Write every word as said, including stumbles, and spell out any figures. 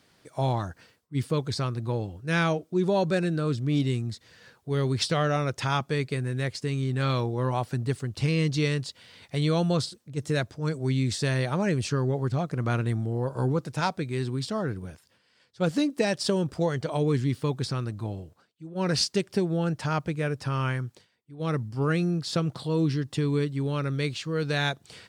are. Refocus on the goal. Now, we've all been in those meetings where we start on a topic and the next thing you know, we're off in different tangents, and you almost get to that point where you say, I'm not even sure what we're talking about anymore or what the topic is we started with. So I think that's so important to always refocus on the goal. You want to stick to one topic at a time. You want to bring some closure to it. You want to make sure that